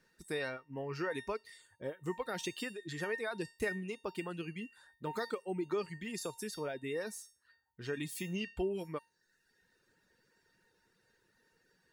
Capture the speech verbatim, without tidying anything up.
C'était euh, mon jeu à l'époque. Euh, veux pas, quand j'étais kid, j'ai jamais été capable de terminer Pokémon Ruby. Donc quand que Omega Ruby est sorti sur la D S, je l'ai fini pour me